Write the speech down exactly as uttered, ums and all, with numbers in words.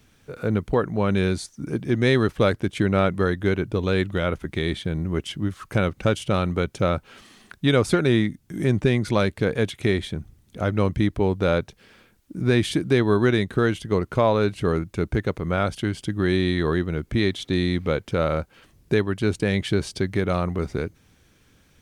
an important one is it, it may reflect that you're not very good at delayed gratification, which we've kind of touched on. But, uh, you know, certainly in things like uh, education, I've known people that they should, they were really encouraged to go to college or to pick up a master's degree or even a P H D, but uh, they were just anxious to get on with it.